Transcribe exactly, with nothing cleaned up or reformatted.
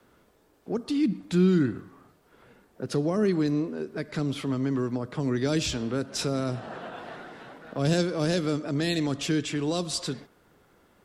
What do you do? It's a worry when that comes from a member of my congregation, but uh, I have I have a, a man in my church who loves to